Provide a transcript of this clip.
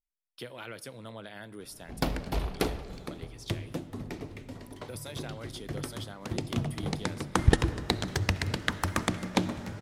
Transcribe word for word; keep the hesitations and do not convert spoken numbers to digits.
که البته اونا مال اندرو استنتون مال یکی از جدید. داستانش در مورد چیه؟ داستانش در مورد که توی یکی از